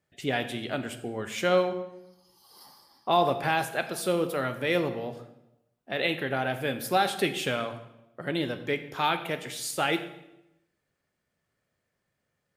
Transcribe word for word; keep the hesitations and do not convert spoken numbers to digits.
T I G underscore show. All the past episodes are available at anchor.fm slash Tig Show or any of the big podcatcher site